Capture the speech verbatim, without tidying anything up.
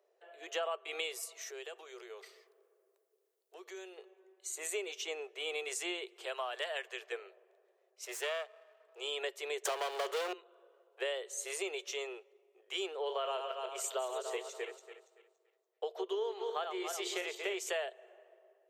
Yüce Rabbimiz şöyle buyuruyor: Bugün sizin için dininizi kemale erdirdim. Size nimetimi tamamladım ve sizin için din olarak İslam'ı seçtim. Okuduğum hadisi şerifte ise